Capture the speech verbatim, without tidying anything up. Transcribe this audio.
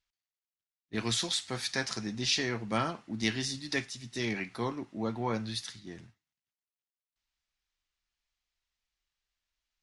Les ressources peuvent être des déchets urbains ou des résidus d'activités agricoles ou agro-industrielles.